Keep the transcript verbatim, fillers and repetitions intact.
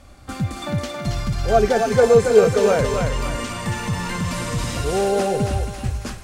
哇，你看这个都是各位，哦。